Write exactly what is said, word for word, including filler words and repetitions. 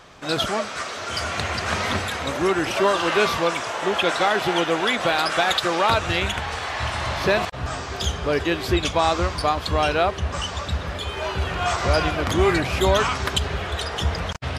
This one. Magruder short with this one. Luka Garza with a rebound. Back to Rodney. Sent, but it didn't seem to bother him. Bounced right up. Rodney Magruder short.